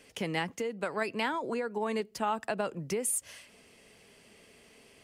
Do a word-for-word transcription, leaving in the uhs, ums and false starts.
connected. But right now, we are going to talk about dis